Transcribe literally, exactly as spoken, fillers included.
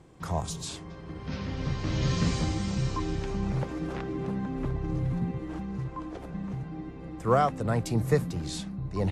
Costs. Throughout the nineteen fifties,